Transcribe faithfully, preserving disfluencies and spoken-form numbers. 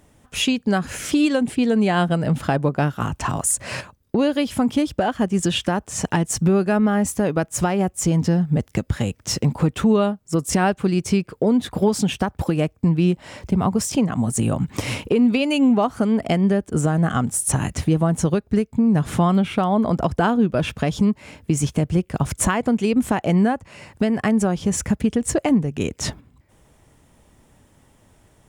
Abschied nach vielen, vielen Jahren im Freiburger Rathaus. Ulrich von Kirchbach hat diese Stadt als Bürgermeister über zwei Jahrzehnte mitgeprägt. In Kultur, Sozialpolitik und großen Stadtprojekten wie dem Augustinermuseum. In wenigen Wochen endet seine Amtszeit. Wir wollen zurückblicken, nach vorne schauen und auch darüber sprechen, wie sich der Blick auf Zeit und Leben verändert, wenn ein solches Kapitel zu Ende geht.